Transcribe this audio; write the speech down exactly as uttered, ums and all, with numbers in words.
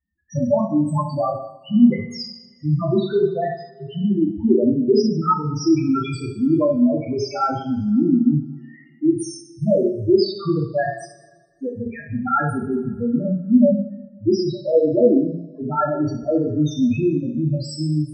So often we talk about candidates and how this could affect the candidate pool. I mean, this is not a decision where she says, we don't like this guy, he's mean. It's, hey, this could affect the, the, the guys that they could bring in. You know, this is already the guy that was part of this regime that we have seen